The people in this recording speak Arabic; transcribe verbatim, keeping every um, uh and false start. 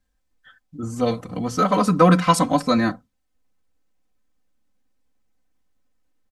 بالظبط، بس هو خلاص الدوري اتحسم اصلا يعني.